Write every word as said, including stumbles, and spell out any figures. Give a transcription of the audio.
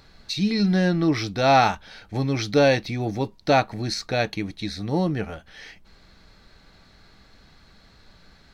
Сильная нужда вынуждает его вот так выскакивать из номера